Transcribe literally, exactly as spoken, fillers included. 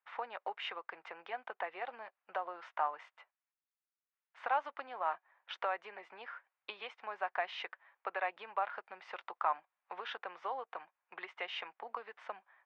в фоне общего контингента таверны долой усталость. Сразу поняла, что один из них и есть мой заказчик по дорогим бархатным сюртукам, вышитым золотом, блестящим пуговицам,